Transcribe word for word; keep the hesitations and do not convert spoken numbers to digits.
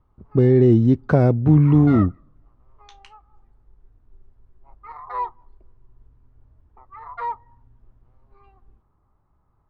Àpẹẹrẹ ìyíká búlúù.